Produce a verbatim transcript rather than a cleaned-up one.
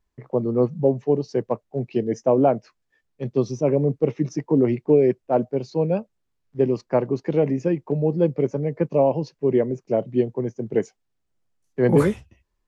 que cuando uno va a un foro sepa con quién está hablando. Entonces hágame un perfil psicológico de tal persona, de los cargos que realiza y cómo la empresa en la que trabajo se podría mezclar bien con esta empresa. ¿Se me entiende?